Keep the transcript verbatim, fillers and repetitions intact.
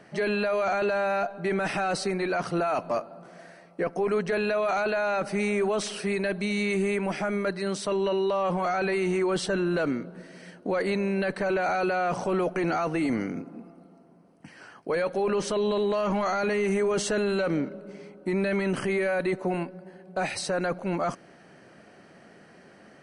جل وعلا بمحاسن الأخلاق. يقول جل وعلا في وصف نبيه محمد صلى الله عليه وسلم: وإنك لعلى خلق عظيم. ويقول صلى الله عليه وسلم: إن من خياركم أحسنكم أخلاقا.